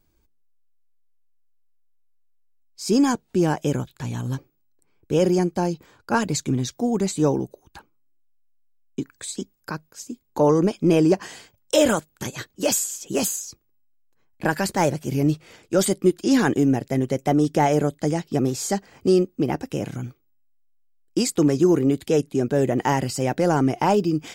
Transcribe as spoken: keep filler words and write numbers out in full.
Sinappia erottajalla. Perjantai kahdeskymmeneskuudes joulukuuta. Yksi, kaksi, kolme, neljä. Erottaja. Yes, yes. Rakas päiväkirjani, jos et nyt ihan ymmärtänyt, että mikä erottaja ja missä, niin minäpä kerron. Istumme juuri nyt keittiön pöydän ääressä ja pelaamme äidin